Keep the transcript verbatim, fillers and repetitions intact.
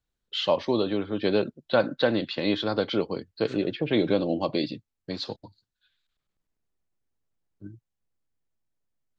少数的，就是说觉得占占点便宜是他的智慧，对，也确实有这样的文化背景，没错。嗯